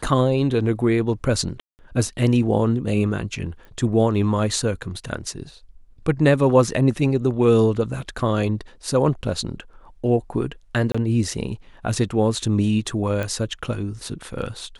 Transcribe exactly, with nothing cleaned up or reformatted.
kind and agreeable present as anyone may imagine to one in my circumstances. But never was anything in the world of that kind so unpleasant, awkward, and uneasy as it was to me to wear such clothes at first.